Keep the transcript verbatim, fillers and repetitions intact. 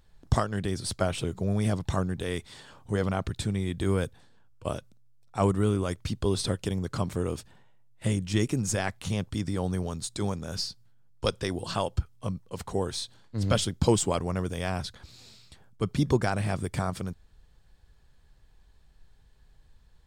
partner days especially, like when we have a partner day, we have an opportunity to do it. But I would really like people to start getting the comfort of, hey, Jake and Zach can't be the only ones doing this, but they will help, um, of course, mm-hmm. especially post-W O D whenever they ask. But people got to have the confidence.